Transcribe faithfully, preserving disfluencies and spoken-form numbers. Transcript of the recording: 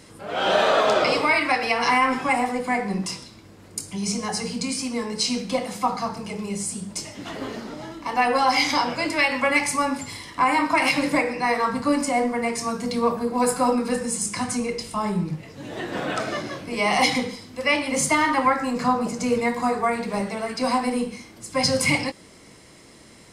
Are you worried about me? I am quite heavily pregnant. Are you seeing that? So if you do see me on the tube, get the fuck up and give me a seat. And I will. I'm going to Edinburgh next month. I am quite heavily pregnant now, and I'll be going to Edinburgh next month to do what what's called in the business is cutting it fine. But yeah, the venue, the stand I'm working in called me today, and they're quite worried about it. They're like, do you have any special technical